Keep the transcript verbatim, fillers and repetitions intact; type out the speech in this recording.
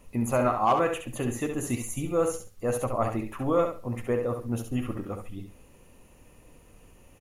In seiner Arbeit spezialisierte sich Sievers erst auf Architektur und später auf Industriefotografie.